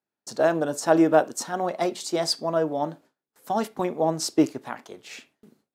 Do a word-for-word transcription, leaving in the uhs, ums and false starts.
Today I'm going to tell you about the Tannoy H T S one oh one five point one speaker package.